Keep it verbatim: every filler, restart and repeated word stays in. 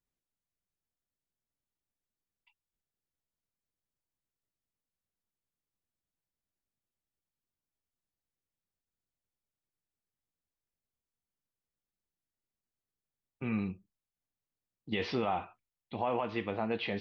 嗯，也是啊，花的话基本上在全